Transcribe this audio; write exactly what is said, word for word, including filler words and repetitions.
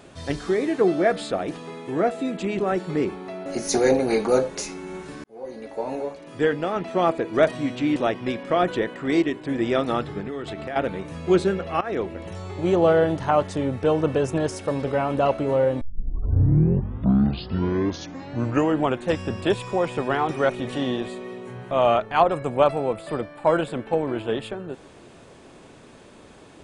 and created a website, Refugee Like Me. It's when we got war in Congo. Their non-profit Refugee Like Me project, created through the Young Entrepreneurs Academy, was an eye-opener. We learned how to build a business from the ground up. We learned business. We really want to take the discourse around refugees uh, out of the level of sort of partisan polarization.